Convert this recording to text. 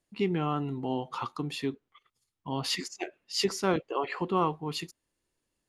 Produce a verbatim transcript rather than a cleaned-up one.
끼면 뭐 가끔씩 어 식사 식사할 때 어 효도하고 식